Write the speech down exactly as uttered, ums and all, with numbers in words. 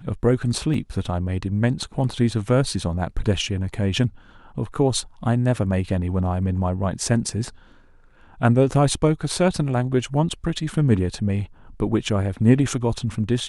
of broken sleep that I made immense quantities of verses on that pedestrian occasion. Of course, I never make any when I am in my right senses. And that I spoke a certain language once pretty familiar to me, but which I have nearly forgotten from disuse